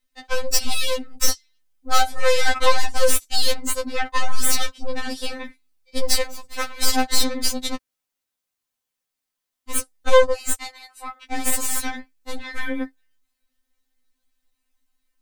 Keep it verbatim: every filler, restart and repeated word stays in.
Entertainment. Love for your all of those themes that we are always talking about here. In terms of proper structures and has always been informed by sister and your